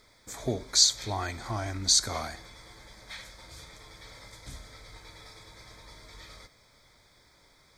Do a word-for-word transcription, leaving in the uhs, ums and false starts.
of hawks flying high in the sky.